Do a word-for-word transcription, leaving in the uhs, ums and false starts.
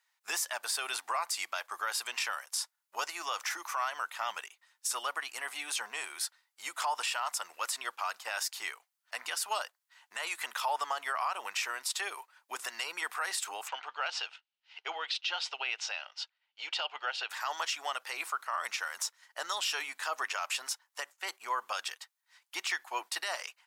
This episode is brought to you by Progressive Insurance. Whether you love true crime or comedy, celebrity interviews or news, you call the shots on what's in your podcast queue. And guess what? Now you can call them on your auto insurance too, with the Name Your Price tool from Progressive. It works just the way it sounds. You tell Progressive how much you want to pay for car insurance, and they'll show you coverage options that fit your budget. Get your quote today